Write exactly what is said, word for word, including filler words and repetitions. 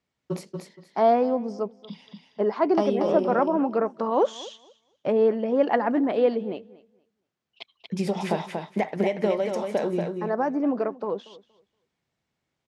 أيوه بالضبط. الحاجة اللي كان أيوه، نِفْسي أجرّبها أيوه. وما جرّبتهاش، آآ اللي هي الألعاب المائية اللي هناك. دي تحفة، لأ بجد والله تحفة أوي. أنا بقى دي اللي ما جرّبتهاش.